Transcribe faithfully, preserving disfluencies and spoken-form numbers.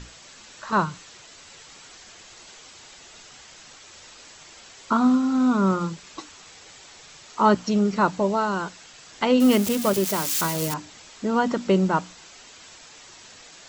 ค่ะอ่า อ๋อจริงค่ะเพราะว่าไอ้เงินที่บริจาคไปอ่ะไม่ว่าจะเป็นแบบ